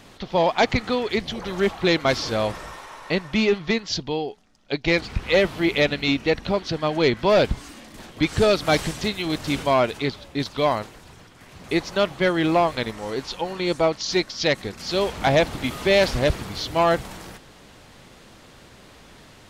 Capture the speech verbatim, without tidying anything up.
First of all, I can go into the Rift Plane myself and be invincible against every enemy that comes in my way, but because my continuity mod is, is gone, it's not very long anymore. It's only about six seconds. So I have to be fast, I have to be smart.